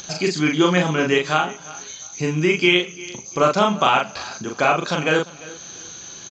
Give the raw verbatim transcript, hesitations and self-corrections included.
इस वीडियो में हमने देखा हिंदी के प्रथम पाठ जो काव्यखंड का